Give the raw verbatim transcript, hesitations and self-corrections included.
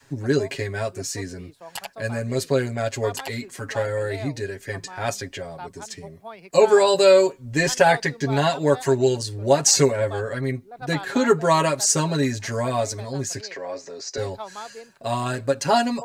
really came out this season. And then Most Player of the Match Awards, eight for Traore. He did a fantastic job with his team. Overall, though, this tactic did not work for Wolves whatsoever. I mean, they could have brought up some of these draws. I mean, only six draws, though, still. Uh, but Tottenham